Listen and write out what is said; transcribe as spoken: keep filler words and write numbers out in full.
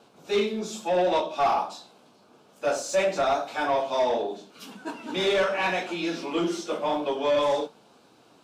Things fall apart. The centre cannot hold. Mere anarchy is loosed upon the world.